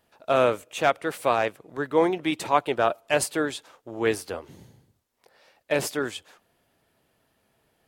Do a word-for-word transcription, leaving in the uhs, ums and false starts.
of chapter five, we're going to be talking about Esther's wisdom. Esther's